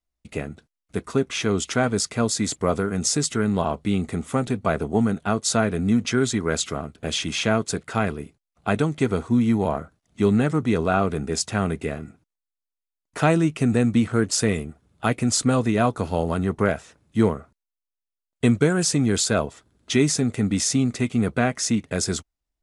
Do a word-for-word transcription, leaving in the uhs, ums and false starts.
weekend. The clip shows Travis Kelce's brother and sister-in-law being confronted by the woman outside a New Jersey restaurant as she shouts at Kylie, "I don't give a who you are, you'll never be allowed in this town again." Kylie can then be heard saying, "I can smell the alcohol on your breath, you're embarrassing yourself." Jason can be seen taking a back seat as his